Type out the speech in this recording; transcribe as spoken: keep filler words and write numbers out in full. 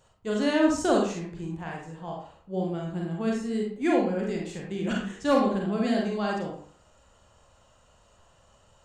有这些社群平台之后，我们可能会是因为我们有点权力了，所以我们可能会变成另外一种